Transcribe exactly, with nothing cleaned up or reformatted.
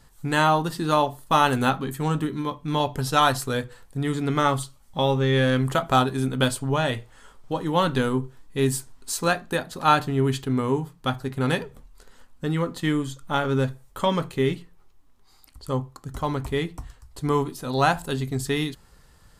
Now this is all fine in that, but if you want to do it more precisely, then using the mouse or the um, trackpad isn't the best way. What you want to do is select the actual item you wish to move by clicking on it. Then you want to use either the comma key, so the comma key, to move it to the left, as you can see.